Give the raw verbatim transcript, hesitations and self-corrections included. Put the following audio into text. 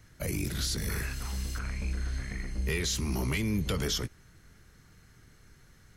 A irse. Es momento de soñar.